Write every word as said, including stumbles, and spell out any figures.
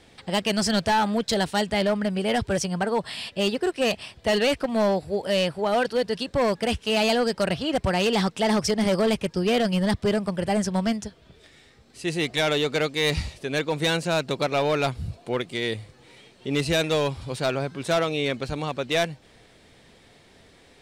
Acá que no se notaba mucho la falta del hombre en Mineros, pero sin embargo, eh, yo creo que tal vez como eh, jugador tú de tu equipo, ¿crees que hay algo que corregir por ahí las claras opciones de goles que tuvieron y no las pudieron concretar en su momento? Sí, sí, claro, yo creo que tener confianza, tocar la bola, porque iniciando, o sea, los expulsaron y empezamos a patear.